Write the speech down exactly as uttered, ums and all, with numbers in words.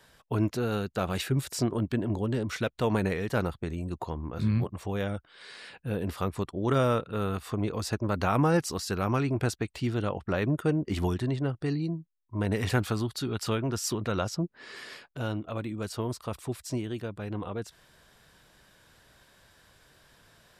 Und äh, da war ich fünfzehn und bin im Grunde im Schlepptau meiner Eltern nach Berlin gekommen. Also mhm. wir wohnten vorher äh, in Frankfurt-Oder. Äh, von mir aus hätten wir damals, aus der damaligen Perspektive, da auch bleiben können. Ich wollte nicht nach Berlin. Meine Eltern versucht zu überzeugen, das zu unterlassen. Ähm, aber die Überzeugungskraft fünfzehnjähriger bei einem Arbeits...